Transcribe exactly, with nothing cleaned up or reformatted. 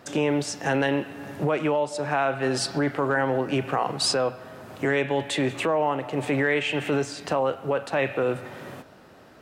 schemes, and then what you also have is reprogrammable E PROMs. So you're able to throw on a configuration for this to tell it what type of